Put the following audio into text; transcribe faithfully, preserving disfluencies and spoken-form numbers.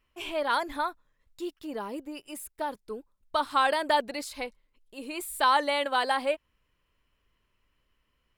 ਹੈਰਾਨ ਹਾਂ ਕੀ ਕਿਰਾਏ ਦੇ ਇਸ ਘਰ ਤੋਂ ਪਹਾੜਾਂ ਦਾ ਦ੍ਰਿਸ਼ ਹੈ। ਇਹ ਸਾਹ ਲੈਣ ਵਾਲਾ ਹੈ!